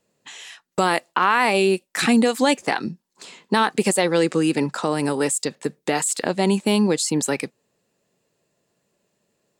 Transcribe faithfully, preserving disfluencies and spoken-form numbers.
But I kind of like them. Not because I really believe in calling a list of the best of anything, which seems like a